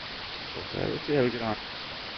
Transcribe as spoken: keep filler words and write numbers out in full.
Okay, let's see how we get on.